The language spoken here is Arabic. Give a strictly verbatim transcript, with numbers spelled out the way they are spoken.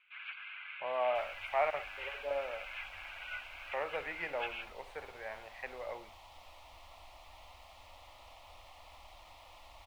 هو فعلا القرار ده القرار ده بيجي لو الأسر يعني حلوة قوي.